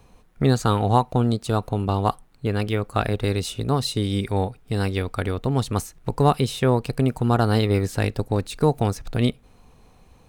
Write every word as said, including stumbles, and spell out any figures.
皆さんおはこんにちは、こんばんは。柳岡 エルエルシー の シーイーオー 柳岡亮と申します。僕は一生お客に困らないウェブサイト構築をコンセプトに